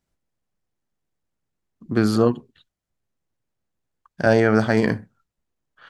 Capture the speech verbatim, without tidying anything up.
بالظبط. ايوه ده حقيقي.